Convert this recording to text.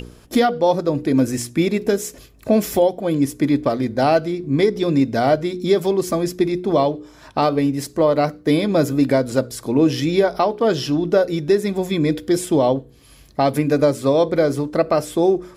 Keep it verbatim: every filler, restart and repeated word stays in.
que abordam temas espíritas com foco em espiritualidade, mediunidade e evolução espiritual, além de explorar temas ligados à psicologia, autoajuda e desenvolvimento pessoal. A venda das obras ultrapassou